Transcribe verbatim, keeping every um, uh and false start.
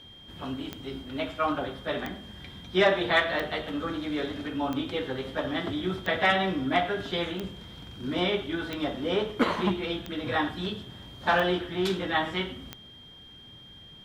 from this, this the next round of experiment. Here we had, I, I'm going to give you a little bit more details of the experiment. We used titanium metal shavings made using a lathe, three to eight milligrams each, thoroughly cleaned in acid,